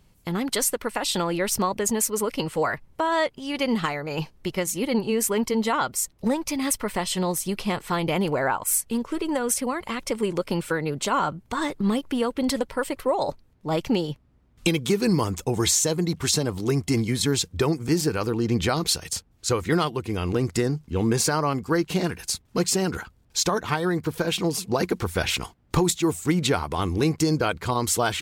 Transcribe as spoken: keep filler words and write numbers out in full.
And I'm just the professional your small business was looking for. But you didn't hire me because you didn't use LinkedIn Jobs. LinkedIn has professionals you can't find anywhere else, including those who aren't actively looking for a new job, but might be open to the perfect role, like me. In a given month, over seventy percent of LinkedIn users don't visit other leading job sites. So if you're not looking on LinkedIn, you'll miss out on great candidates like Sandra. Start hiring professionals like a professional. Post your free job on linkedin.com slash